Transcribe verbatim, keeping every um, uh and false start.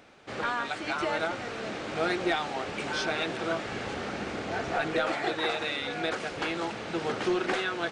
Dalla sì, camera, certo. Noi andiamo in centro, andiamo a vedere il mercatino, dopo torniamo